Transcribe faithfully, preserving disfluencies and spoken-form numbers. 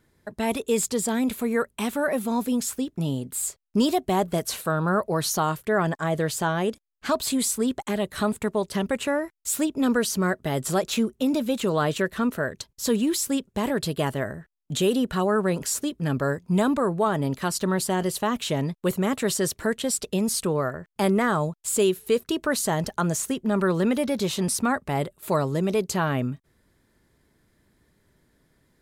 Our bed is designed for your ever-evolving sleep needs. Need a bed that's firmer or softer on either side? Helps you sleep at a comfortable temperature? Sleep Number Smart Beds let you individualize your comfort, so you sleep better together. J D Power ranks Sleep Number number one in customer satisfaction with mattresses purchased in-store. And now, save fifty percent on the Sleep Number Limited Edition Smart Bed for a limited time.